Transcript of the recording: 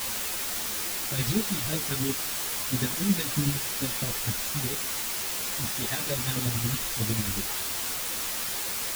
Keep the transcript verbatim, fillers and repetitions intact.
Bei so viel Heißluft, wie der Umweltminister dort passiert, ist die Erderwärmung nicht verwunderlich.